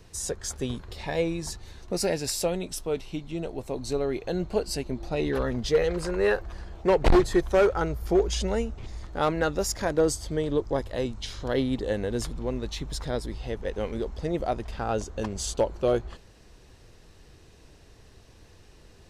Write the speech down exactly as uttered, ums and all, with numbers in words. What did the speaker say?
sixty Ks. Looks like it has a Sony Explode head unit with auxiliary input, so you can play your own jams in there. Not Bluetooth though, unfortunately. Um, now this car does to me look like a trade-in. It is one of the cheapest cars we have at the moment. We've got plenty of other cars in stock though.